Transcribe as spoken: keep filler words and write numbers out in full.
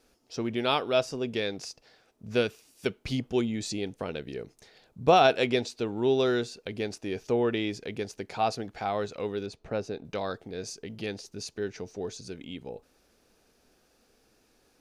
So we do not wrestle against the the people you see in front of you, but against the rulers, against the authorities, against the cosmic powers over this present darkness, against the spiritual forces of evil.